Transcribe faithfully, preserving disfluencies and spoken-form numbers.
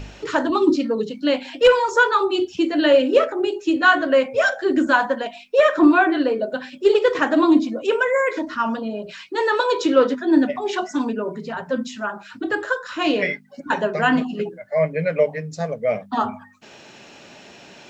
Kadamang Chilogically, even son of me Tidale, here can meet Tidadale, here Gazadale, here can murder later, illegal Hadamang Chilo, immersed at harmony, then among Chilogical and the punk shop some Milogi at the run, but the cock higher at the run illegal. Oh, then a login Salaga.